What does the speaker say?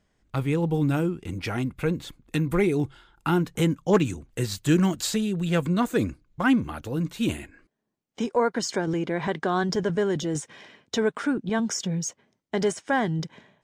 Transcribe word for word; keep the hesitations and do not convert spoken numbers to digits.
Available now in giant print, in braille and in audio is Do Not Say We Have Nothing by Madeleine Thien. The orchestra leader had gone to the villages to recruit youngsters, and his friend,